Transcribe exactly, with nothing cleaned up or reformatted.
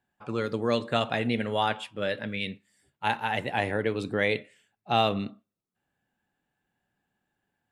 popular. The World Cup, I didn't even watch, but I mean, I I, I heard it was great. Um,